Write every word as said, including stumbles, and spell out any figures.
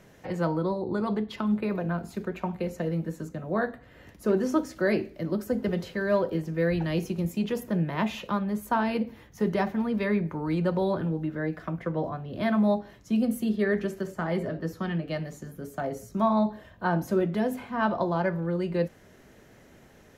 It's a little, little bit chunky, but not super chunky. So I think this is gonna work. So this looks great. It looks like the material is very nice. You can see just the mesh on this side. So definitely very breathable and will be very comfortable on the animal. So you can see here just the size of this one. And again, this is the size small. Um, so it does have a lot of really good